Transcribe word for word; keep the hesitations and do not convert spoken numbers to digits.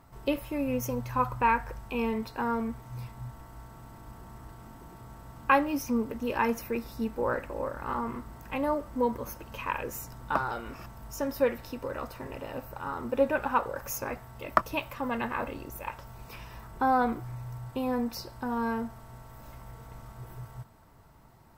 if you're using TalkBack, and um, I'm using the i three keyboard, or um, I know MobileSpeak has um, some sort of keyboard alternative, um, but I don't know how it works, so I, I can't comment on how to use that. Um, and uh,